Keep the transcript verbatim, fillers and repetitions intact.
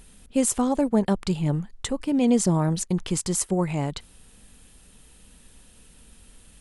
His father went up to him, took him in his arms, and kissed his forehead.